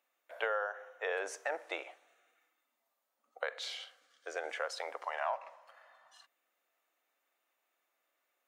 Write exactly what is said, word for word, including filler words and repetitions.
vector is empty, which is interesting to point out.